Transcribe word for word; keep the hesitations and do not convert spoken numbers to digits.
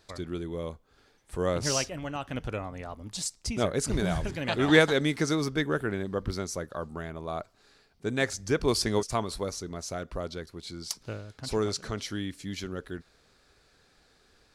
did really well for us. And you're like, and we're not going to put it on the album. Just teaser. No, it's going to be the album. It's gonna be the album. We have to, I mean, because it was a big record and it represents like our brand a lot. The next Diplo single is Thomas Wesley, my side project, which is sort of this country fusion record.